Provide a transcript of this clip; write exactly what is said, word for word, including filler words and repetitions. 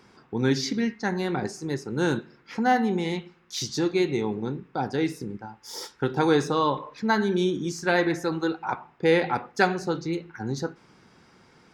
오늘 십일 장의 말씀에서는 하나님의 기적의 내용은 빠져 있습니다. 그렇다고 해서 하나님이 이스라엘 백성들 앞에 앞장서지 않으셨다.